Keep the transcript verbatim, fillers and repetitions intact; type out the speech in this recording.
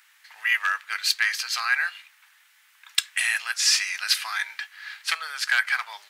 reverb, go to Space Designer, and let's see, let's find something that's got kind of a